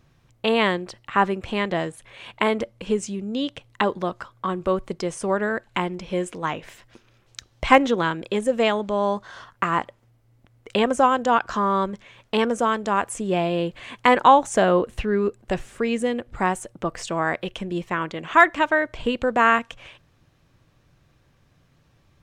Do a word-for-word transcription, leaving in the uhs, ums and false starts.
and having pandas, and his unique outlook on both the disorder and his life. Pendulum is available at amazon dot com, amazon dot c a, and also through the Friesen Press bookstore. It can be found in hardcover, paperback,